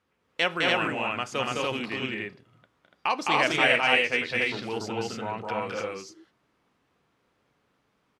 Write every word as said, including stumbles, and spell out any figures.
everyone, everyone myself, myself included, included, obviously, obviously had high, high expectations for Wilson, Wilson Broncos. Broncos.